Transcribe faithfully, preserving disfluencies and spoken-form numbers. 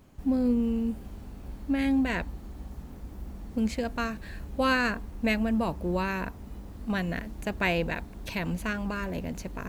มึงแม่งแบบมึงเชื่อปะว่าแม็กมันบอกกูว่ามันอะจะไปแบบแคมป์สร้างบ้านอะไรกันใช่ปะ